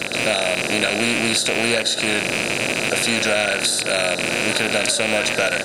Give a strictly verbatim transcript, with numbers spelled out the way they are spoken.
Um, you know, we we, st- we executed a few drives. Um, we could have done so much better.